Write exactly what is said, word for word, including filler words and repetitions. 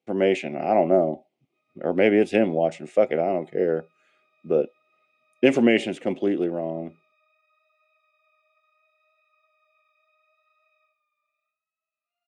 information. I don't know. Or maybe it's him watching. Fuck it, I don't care. But information is completely wrong.